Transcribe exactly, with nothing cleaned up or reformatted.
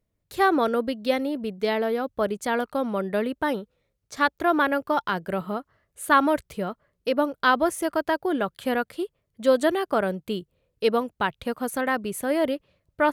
ଶିକ୍ଷା ମନୋବିଜ୍ଞାନୀ ବିଦ୍ୟାଳୟ ପରିଚାଳକ ମଣ୍ଡଳୀ ପାଇଁ ଛାତ୍ରମାନଙ୍କ ଆଗ୍ରହ, ସାମର୍ଥ୍ୟ ଏବଂ ଆବଶ୍ୟକତାକୁ ଲକ୍ଷ୍ୟ ରଖି ଯୋଜନା କରନ୍ତି ଏବଂ ପାଠ୍ୟଖସଡ଼ା ବିଷୟରେ